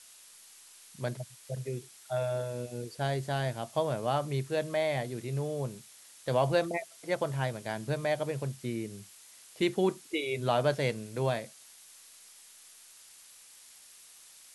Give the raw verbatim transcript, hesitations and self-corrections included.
มันจะมันอยู่เออใช่ใช่ครับเพราะเหมือนว่ามีเพื่อนแม่อยู่ที่นู่นแต่ว่าเพื่อนแม่ไม่ใช่คนไทยเหมือนกันเพื่อนแม่ก็เป็นคนจีนที่พูดจีนร้อยเปอร์เซนต์ด้วย